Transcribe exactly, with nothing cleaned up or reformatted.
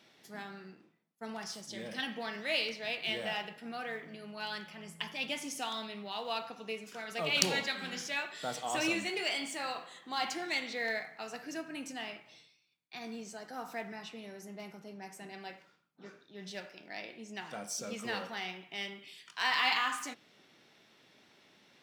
from from Westchester, yeah. kind of born and raised, right? And yeah. uh, the promoter knew him well, and kind of, I, th- I guess he saw him in Wawa a couple days before. I was like, oh, hey, cool. you want to jump on the show? That's awesome. So he was into it, and so my tour manager, I was like, who's opening tonight? And he's like, oh, Fred Mascherino is in Band Called Take Back Sunday. I'm like, you're you're joking, right? He's not. That's so He's cool. not playing. And I, I asked him.